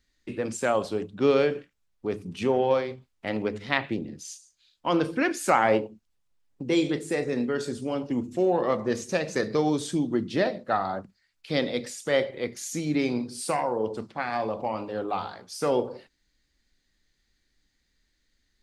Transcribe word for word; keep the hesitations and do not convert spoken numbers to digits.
themselves with good, with joy, and with happiness. On the flip side, David says in verses one through four of this text that those who reject God can expect exceeding sorrow to pile upon their lives. So